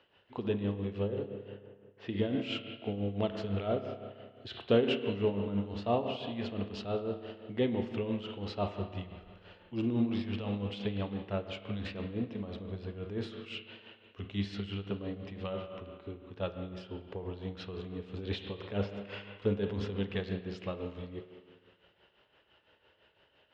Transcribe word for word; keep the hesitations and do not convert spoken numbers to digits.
com o Daniel Oliveira, Ciganos, com o Marcos Andrade, Escoteiros, com o João Armando Gonçalves e a semana passada Game of Thrones com o Safa Dib. Os números e os downloads têm aumentado exponencialmente e mais uma vez agradeço-vos, porque isso ajuda também a motivar, porque, coitado de mim, sou pobrezinho sozinho a fazer este podcast, portanto é bom saber que há gente desse lado a ouvir.